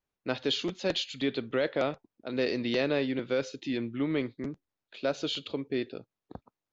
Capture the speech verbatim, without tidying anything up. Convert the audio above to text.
Nach der Schulzeit studierte Brecker an der Indiana University in Bloomington klassische Trompete.